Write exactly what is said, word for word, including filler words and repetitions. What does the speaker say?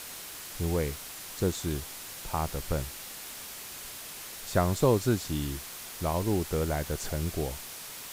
因为这是他的份。享受自己劳碌得来的成果，